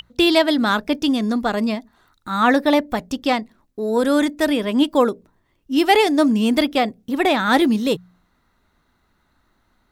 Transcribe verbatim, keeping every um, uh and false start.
Multi level marketing എന്നും പറഞ്ഞ് ആളുകളെ പറ്റിക്കാൻ ഓരോരുത്തർ ഇറങ്ങിക്കോളും. ഇവരെയൊന്നും നിയന്ത്രിക്കാൻ ഇവിടെ ആരുമില്ലേ?